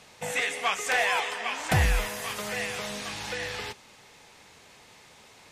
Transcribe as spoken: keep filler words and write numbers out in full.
C'est Marcel.